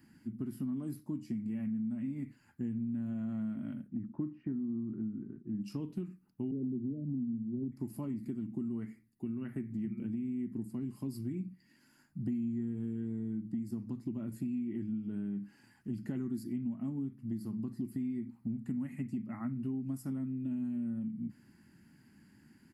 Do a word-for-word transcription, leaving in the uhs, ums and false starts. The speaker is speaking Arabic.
البيرسوناليزد كوتشنج، يعني ان ايه ان الكوتش الشاطر هو اللي بيعمل بروفايل كده لكل واحد، كل واحد بيبقى ليه بروفايل خاص بيه، بي بيظبط له بقى فيه الكالوريز ان واوت، بيظبط له فيه. ممكن واحد يبقى عنده مثلا